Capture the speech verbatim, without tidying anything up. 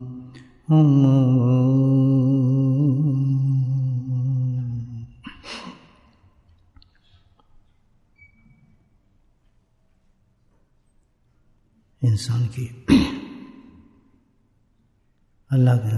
इंसान की अल्लाह के